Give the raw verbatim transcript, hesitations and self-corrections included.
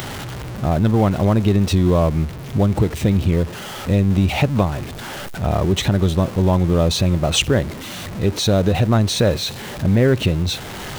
Uh, number one, I want to get into um, one quick thing here in the headline, uh, which kind of goes lo- along with what I was saying about spring. It's uh, the headline says, Americans